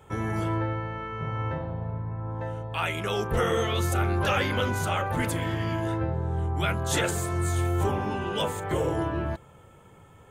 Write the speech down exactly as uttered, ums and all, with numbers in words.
I know pearls and diamonds are pretty, and chests full of gold.